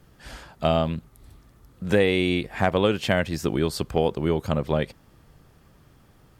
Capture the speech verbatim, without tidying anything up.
Um, they have a load of charities that we all support, that we all kind of like